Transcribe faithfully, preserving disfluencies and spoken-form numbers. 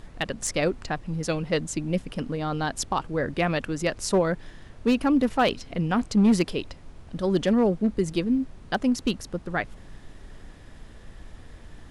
added the scout, tapping his own head significantly on that spot where Gamut was yet sore. "We come to fight, and not to musicate. Until the general whoop is given, nothing speaks but the rifle."